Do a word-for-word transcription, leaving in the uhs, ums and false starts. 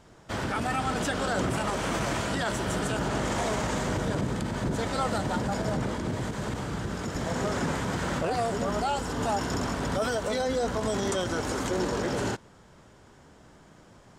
Kameramanı çek oraya. Sen al. İyi yaksın sen. Çekil oradan. Lazım var. Hadi, iyi iyi kamerayı yerden.